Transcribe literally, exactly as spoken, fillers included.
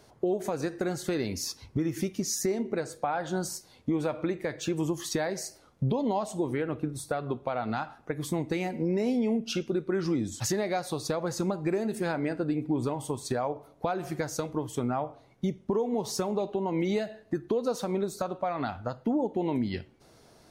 ou fazer transferências. Verifique sempre as páginas e os aplicativos oficiais do nosso governo aqui do estado do Paraná, para que você não tenha nenhum tipo de prejuízo. A Cinegas Social vai ser uma grande ferramenta de inclusão social, qualificação profissional e promoção da autonomia de todas as famílias do estado do Paraná, da tua autonomia.